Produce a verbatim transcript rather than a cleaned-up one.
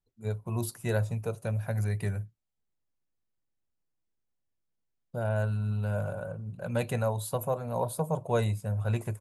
فلوس كتير عشان تقدر تعمل حاجة زي كده. فالأماكن أو السفر، أو السفر كويس يعني بيخليك